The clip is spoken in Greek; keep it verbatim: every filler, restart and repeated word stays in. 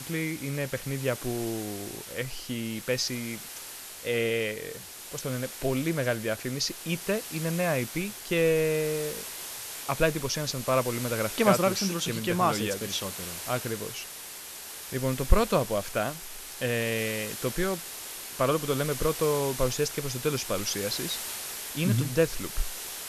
είναι παιχνίδια που έχει πέσει ε, πώς το λένε, πολύ μεγάλη διαφήμιση, είτε είναι νέα άι πι και απλά εντυπωσίασαν πάρα πολύ με τα γραφικά. Και μας τράβηξαν την προσοχή και, και εμάς έτσι περισσότερο. Ακριβώς. Λοιπόν, το πρώτο από αυτά, ε, το οποίο παρόλο που το λέμε πρώτο παρουσιάστηκε προς το τέλος της παρουσίασης, είναι mm-hmm. το Deathloop.